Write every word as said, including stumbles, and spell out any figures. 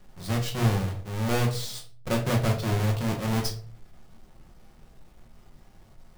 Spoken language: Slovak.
začnú môcť prekvapať nejakými emóciami.